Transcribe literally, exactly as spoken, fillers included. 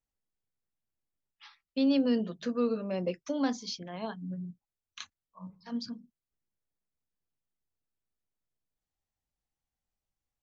B님은 노트북을 그러면 맥북만 쓰시나요? 아니면 어, 삼성?